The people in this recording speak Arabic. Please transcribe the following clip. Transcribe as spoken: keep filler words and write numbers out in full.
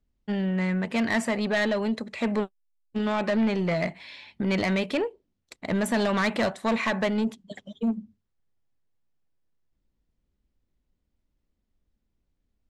مكان اثري بقى لو انتوا بتحبوا النوع ده من ال من الاماكن. مثلا لو معاكي اطفال حابه ان انت تدخليهم.